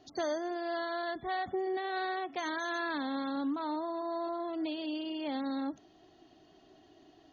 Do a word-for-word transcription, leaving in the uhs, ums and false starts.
Sư Thích Ca Mâu Ni